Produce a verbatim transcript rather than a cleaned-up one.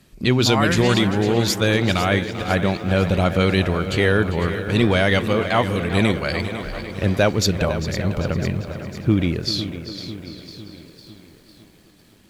It was a majority rules thing, and I, I don't know that I voted or cared, or anyway, I got vote, outvoted anyway, and that was a dumb name, but I mean, Hootie is